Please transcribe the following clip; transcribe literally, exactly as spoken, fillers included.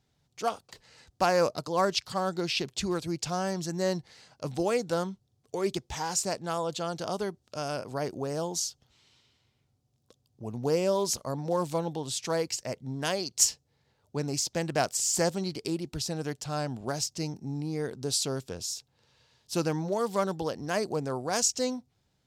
struck by a, a large cargo ship two or three times and then avoid them, or you could pass that knowledge on to other uh, right whales. When whales are more vulnerable to strikes at night, when they spend about seventy to eighty percent of their time resting near the surface. So they're more vulnerable at night when they're resting,